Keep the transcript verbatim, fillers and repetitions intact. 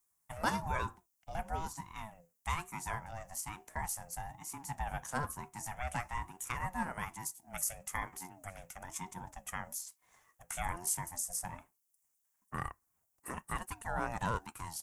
In my world, liberals and bankers aren't really the same person, so it seems a bit of a conflict. Is it right like that in Canada, or am I just mixing terms and bringing too much into it? The terms appear on the surface the same. Uh, I don't think you're wrong at all, because